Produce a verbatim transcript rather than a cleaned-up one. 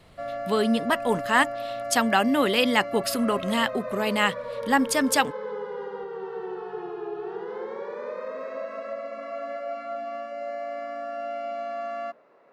Với những bất ổn khác, trong đó nổi lên là cuộc xung đột Nga-Ukraine, làm trầm trọng